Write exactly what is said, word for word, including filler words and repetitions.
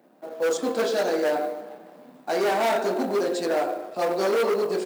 oo isku tashanaya ayaa haatan ku guda jira hawlgallo lagu